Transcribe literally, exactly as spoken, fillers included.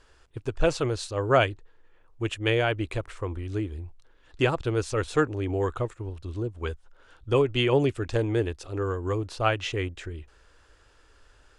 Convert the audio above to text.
If the pessimists are right, which may I be kept from believing, the optimists are certainly more comfortable to live with, though it be only for ten minutes under a roadside shade tree.